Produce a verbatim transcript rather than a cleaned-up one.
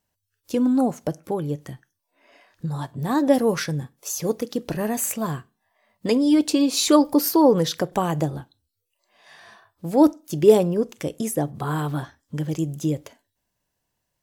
Темно в подполье-то. Но одна горошина все-таки проросла. На нее через щелку солнышко падало. «Вот тебе, Анютка, и забава», — говорит дед.